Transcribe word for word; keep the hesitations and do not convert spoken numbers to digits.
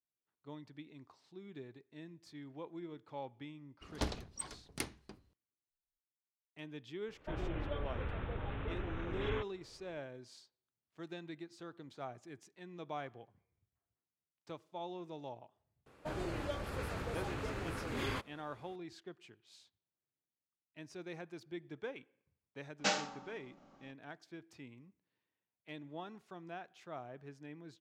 going to be included into what we would call being Christians. And the Jewish Christians were like, it literally says for them to get circumcised. It's in the Bible. To follow the law. It's in our holy scriptures. And so they had this big debate. They had this big debate in Acts fifteen. And one from that tribe, his name was